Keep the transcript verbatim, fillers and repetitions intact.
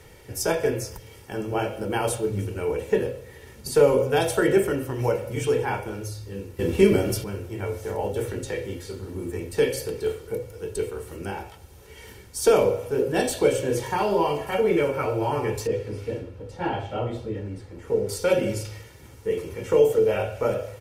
in seconds, and the mouse wouldn't even know what hit it. So that's very different from what usually happens in, in humans when, you know, there are all different techniques of removing ticks that differ, that differ from that. So the next question is how long, how do we know how long a tick has been attached? Obviously in these controlled studies, they can control for that, but